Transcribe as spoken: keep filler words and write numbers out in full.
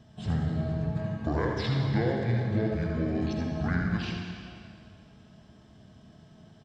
Perhaps your doggy Wuggy was the greatest